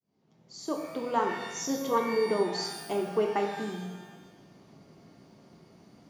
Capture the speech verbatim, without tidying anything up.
Sụp tulang, Sichuan noodles, and Kueh Pie Tee.